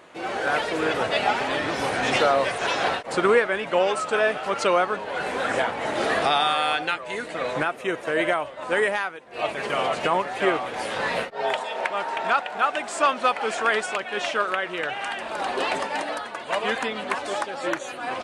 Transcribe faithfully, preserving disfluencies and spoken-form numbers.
Absolutely. So, so do we have any goals today whatsoever? Yeah. Uh, not puke. Or... Not puke. There you go. There you have it. Other dogs. Don't puke. Look, not, nothing sums up this race like this shirt right here. Puking is